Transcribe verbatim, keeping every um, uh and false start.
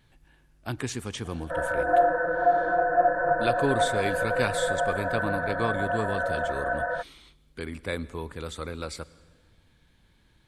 anche se faceva molto freddo. La corsa e il fracasso spaventavano Gregorio due volte al giorno, per il tempo che la sorella sapeva.